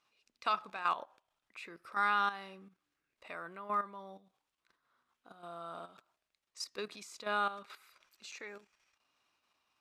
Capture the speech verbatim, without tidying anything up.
talk about true crime, paranormal, uh, spooky stuff. It's true.